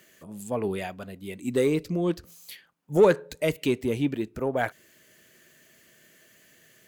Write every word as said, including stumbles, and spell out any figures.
valójában egy ilyen idejét múlt. Volt egy-két ilyen hibrid próbák,